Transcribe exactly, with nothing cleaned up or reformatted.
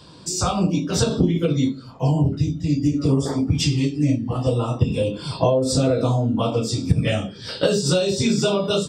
सालों की कसर पूरी कर दी और देखते देखते उसके पीछे इतने बादल आते गए और सारा गांव बादल से घिर गया। ऐसी जबरदस्त